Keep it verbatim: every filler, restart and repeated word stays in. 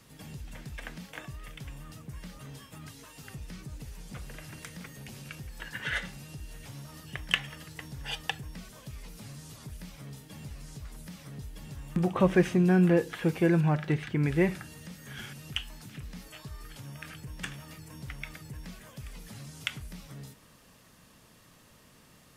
Bu kafesinden de sökelim hard diskimizi.